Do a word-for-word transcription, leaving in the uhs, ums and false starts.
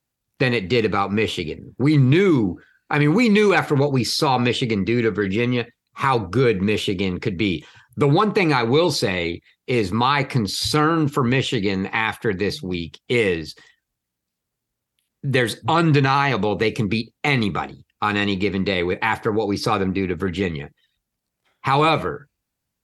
than it did about Michigan. We knew, I mean, we knew after what we saw Michigan do to Virginia, how good Michigan could be. The one thing I will say is my concern for Michigan after this week is there's undeniable they can beat anybody on any given day with, after what we saw them do to Virginia. However,